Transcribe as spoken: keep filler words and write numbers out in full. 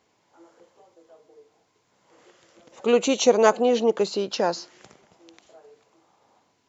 включи чернокнижника сейчас